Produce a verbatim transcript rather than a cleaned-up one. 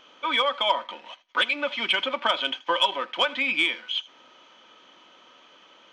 New York Oracle, bringing the future to the present for over twenty years.